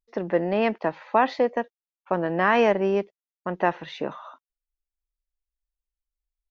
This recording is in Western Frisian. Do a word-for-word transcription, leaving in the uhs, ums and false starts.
beneamt de foarsitter fan de nije Ried fan Tafersjoch.